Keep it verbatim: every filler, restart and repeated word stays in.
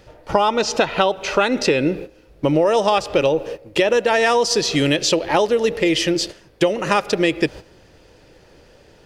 promised to help Trenton Memorial Hospital get a dialysis unit so elderly patients don't have to make the